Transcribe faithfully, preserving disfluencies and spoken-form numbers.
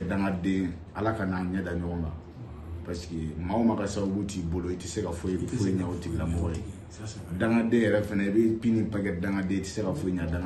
dangaden ala kana nya da ɲɔgɔn kan parce que maaw ma ka sababu t'i bolo i tɛ se ka foyi foyi ɲa o tigila mɔgɔ ye dangaden yɛrɛ fana i bɛ pini paquet dangaden i tɛ se ka foyi ɲa